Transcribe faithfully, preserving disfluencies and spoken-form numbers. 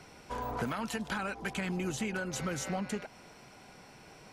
The mountain parrot became New Zealand's most wanted